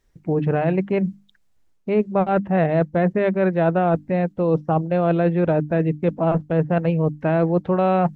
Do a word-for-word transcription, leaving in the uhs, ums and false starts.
पूछ रहा है। लेकिन एक बात है, पैसे अगर ज्यादा आते हैं तो सामने वाला जो रहता है जिसके पास पैसा नहीं होता है वो थोड़ा